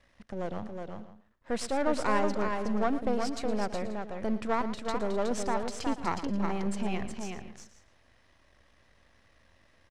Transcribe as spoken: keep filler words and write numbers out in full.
A little, a little. Her startled eyes went from one face to another, then dropped to the low-stopped teapot in the man's hands.